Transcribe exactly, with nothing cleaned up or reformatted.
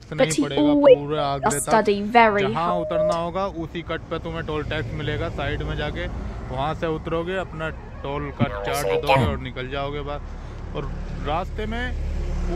नहीं पड़ेगा, पूरे आगरे तक जहाँ उतरना होगा उसी कट पे तुम्हें टोल टैक्स मिलेगा। साइड में जाके वहाँ से उतरोगे, अपना टोल का चार्ज दोगे और निकल जाओगे बस। और रास्ते में